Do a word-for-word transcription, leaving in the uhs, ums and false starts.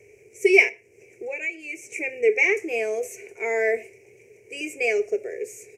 So yeah, what I use to trim their back nails are these nail clippers.